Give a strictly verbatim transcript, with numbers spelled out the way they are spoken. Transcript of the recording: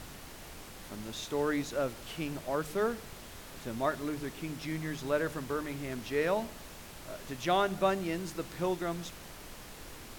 From the stories of King Arthur to Martin Luther King Junior's letter from Birmingham jail, uh, to John Bunyan's The Pilgrim's